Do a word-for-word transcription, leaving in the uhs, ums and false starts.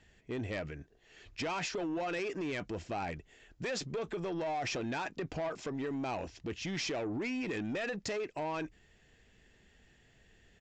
in heaven. Joshua one eight in the Amplified. This book of the law shall not depart from your mouth, but you shall read and meditate on